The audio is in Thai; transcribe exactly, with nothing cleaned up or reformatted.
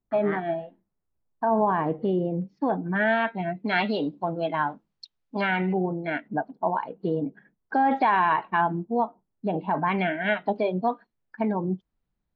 ใช่ไหมถวายเพลงส่วนมากนะนาเห็นคนเวลางานบุญน่ะแบบถวายเพลงก็จะทำพวกอย่างแถวบ้านนาก็จะเป็นพวกขนม